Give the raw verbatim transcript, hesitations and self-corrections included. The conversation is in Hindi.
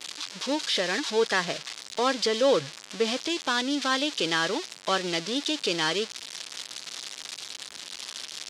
भूक्षरण होता है और जलोढ़ बहते पानी वाले किनारों और नदी के किनारे